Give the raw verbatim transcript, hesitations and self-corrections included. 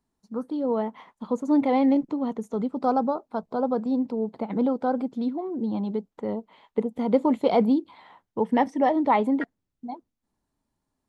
بصي هو خصوصا كمان ان انتوا هتستضيفوا طلبة، فالطلبة دي انتوا بتعملوا تارجت ليهم، يعني بت بتستهدفوا الفئة دي، وفي نفس الوقت انتوا عايزين تك-